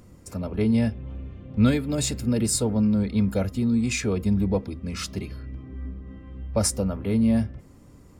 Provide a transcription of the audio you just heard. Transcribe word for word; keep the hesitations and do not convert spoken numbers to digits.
становления, но и вносит в нарисованную им картину еще один любопытный штрих. Постановление